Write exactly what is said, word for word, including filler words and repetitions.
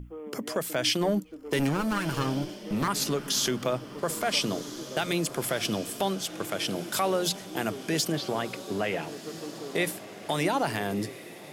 But professional? Then your online home must look super professional. That means professional fonts, professional colors, and a business-like layout. If, on the other hand,